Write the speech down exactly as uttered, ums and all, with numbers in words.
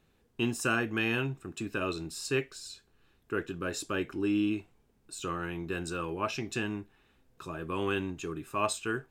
Inside Man from two thousand six, directed by Spike Lee, starring Denzel Washington, Clive Owen, Jodie Foster.